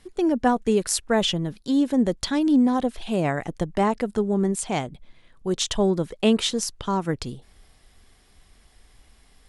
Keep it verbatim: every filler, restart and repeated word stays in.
Something about the expression of even the tiny knot of hair at the back of the woman's head, which told of anxious poverty.